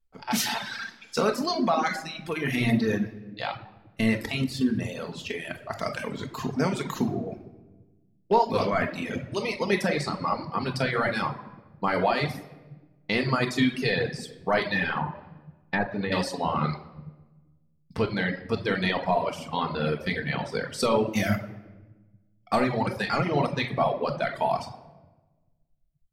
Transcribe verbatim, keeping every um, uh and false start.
So it's a little box that you put your hand in. Yeah. And it paints your nails, J F. I thought that was a cool. That was a cool. Well, little look, idea. Let me let me tell you something. I'm I'm going to tell you right now. My wife and my two kids right now at the nail salon putting their put their nail polish on the fingernails there. So yeah. I don't even want to think. I don't even want to think about what that cost.